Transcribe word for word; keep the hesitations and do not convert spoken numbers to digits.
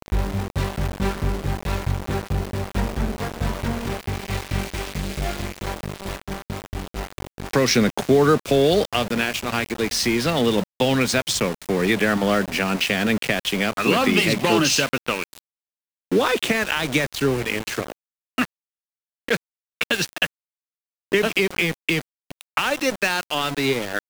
Approaching the quarter pole of the National Hockey League season. A little bonus episode for you. Darren Millard, John Shannon catching up. I with love the these bonus coach. episodes. Why can't I get through an intro? if, if, if, if I did that on the air,